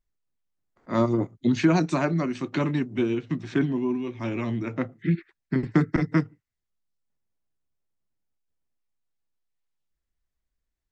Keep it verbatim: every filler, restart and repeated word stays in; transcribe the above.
اه، كان في واحد صاحبنا بيفكرني ب... بفيلم بلبل حيران ده.